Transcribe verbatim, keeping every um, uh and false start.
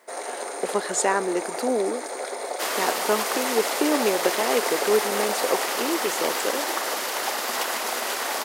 of een gezamenlijk doel, ja, dan kun je veel meer bereiken door die mensen ook in te zetten